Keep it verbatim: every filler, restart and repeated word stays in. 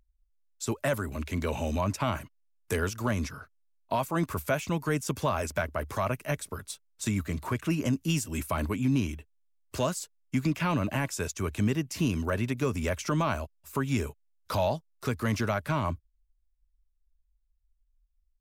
so everyone can go home on time. There's Grainger, offering professional-grade supplies backed by product experts so you can quickly and easily find what you need. Plus, you can count on access to a committed team ready to go the extra mile for you. Call, click Grainger dot com.